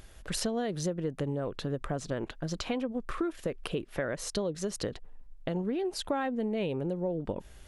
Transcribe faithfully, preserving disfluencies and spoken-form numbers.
Priscilla exhibited the note to the president as a tangible proof that Kate Ferris still existed, and reinscribed the name in the roll book.